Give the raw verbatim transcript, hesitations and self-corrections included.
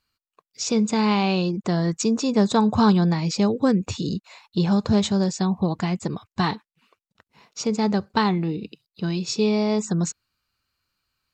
现在的经济的状况有哪一些问题？以后退休的生活该怎么办？现在的伴侣有一些什么